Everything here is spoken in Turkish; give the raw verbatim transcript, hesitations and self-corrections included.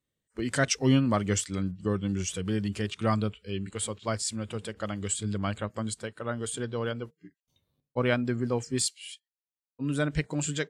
birkaç oyun var gösterilen, gördüğümüz işte. Bleeding Edge, Grounded, e, Microsoft Flight Simulator tekrardan gösterildi. Minecraft Dungeons tekrardan gösterildi. Ori and the, Ori and the Will of Wisps. Bunun üzerine pek konuşulacak